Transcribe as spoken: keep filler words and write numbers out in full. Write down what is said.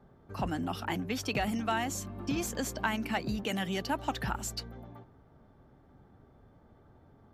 Kommen noch ein wichtiger Hinweis: Dies ist ein K I-generierter Podcast.